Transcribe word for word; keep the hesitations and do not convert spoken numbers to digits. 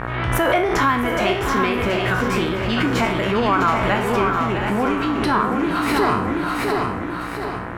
So in the time it takes to make a cup of tea, you can check that you're on our best in. What have you done?